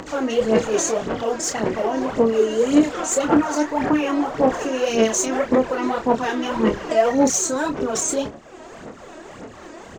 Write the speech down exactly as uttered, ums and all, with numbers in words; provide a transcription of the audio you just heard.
família aqui, sempre falando de Antônio, e sempre nós acompanhamos, porque sempre procuramos acompanhar minha mãe. É um santo, assim,